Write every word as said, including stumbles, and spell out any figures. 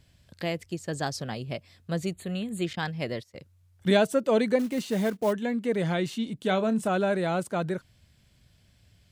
कैद की सजा सुनाई है। मजीद सुनिए ज़ीशान हैदर से। रियासत ओरेगन के शहर पोर्टलैंड के रिहायशी इक्यावन साला रियाज कादिर